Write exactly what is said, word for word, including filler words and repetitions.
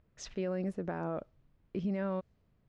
feelings about, you know,